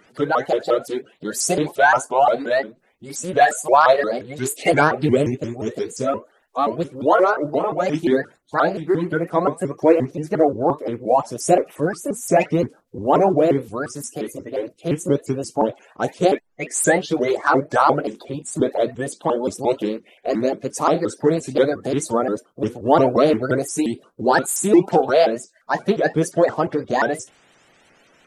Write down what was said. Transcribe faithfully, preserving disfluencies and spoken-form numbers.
could not catch up to your sitting fastball, and then you see that slider, and you just cannot do anything with it. So, uh, with one out, one away here, Riley Green going to come up to the plate, and he's going to work a walk. So set it first and second, one away versus Cade Smith. Again, Cade Smith to this point, I can't accentuate how dominant Cade Smith at this point was looking. And then the Tigers putting together base runners with one away. We're going to see Watsil Perez. I think at this point, Hunter Gaddis